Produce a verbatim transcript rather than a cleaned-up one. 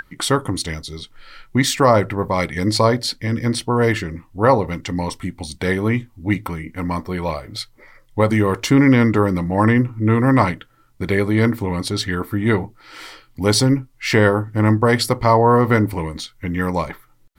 circumstances, we strive to provide insights and inspiration relevant to most people's daily, weekly, and monthly lives. Whether you're tuning in during the morning, noon, or night, the Daily Influence is here for you. Listen, share, and embrace the power of influence in your life.